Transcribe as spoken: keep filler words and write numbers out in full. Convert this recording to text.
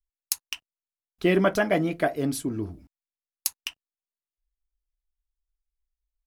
Ker ma Tanganyika en Suluhu.